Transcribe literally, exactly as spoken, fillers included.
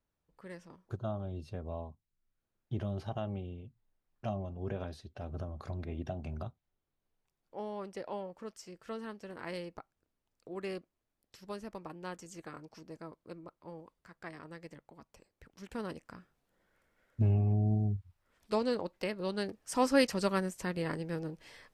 그래서. 그 다음에 이제 막 이런 사람이랑은 오래 갈 수 있다. 그 다음에 그런 게 이 단계인가? 어, 이제, 어, 그렇지. 그런 사람들은 아예 마- 오래 두 번, 세 번 만나지지가 않고 내가 웬만, 어, 가까이 안 하게 될 것 같아. 불편하니까. 음, 너는 어때? 너는 서서히 젖어가는 스타일이야? 아니면은